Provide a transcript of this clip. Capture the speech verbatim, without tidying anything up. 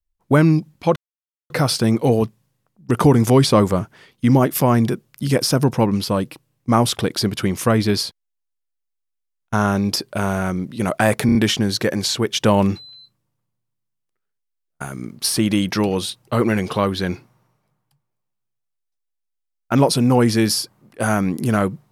When podcasting or recording voiceover, you might find that you get several problems like mouse clicks in between phrases and, um, you know, air conditioners getting switched on, um, C D drawers opening and closing, and lots of noises, um, you know,